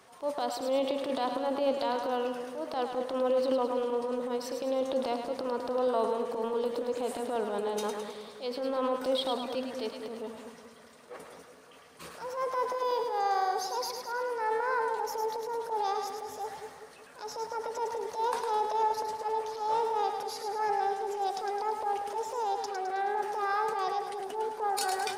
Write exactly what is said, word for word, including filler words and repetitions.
ও পাঁচ মিনিট একটু ঢাকনা দিয়ে ডাক রাখবো, তারপর তোমার ওই যে লবণ লবণ হয়েছে কিনা একটু দেখো। তোমার তো আবার লবণ কম হলে তুমি খেতে পারবে না, না এই জন্য আমাদের সব দিক দেখতে হবে।